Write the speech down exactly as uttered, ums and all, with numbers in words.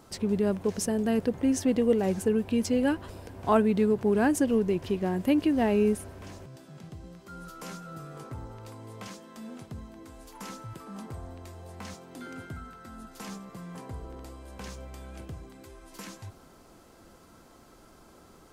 आज की वीडियो आपको पसंद आए तो प्लीज़ वीडियो को लाइक ज़रूर कीजिएगा और वीडियो को पूरा ज़रूर देखिएगा। Thank you guys.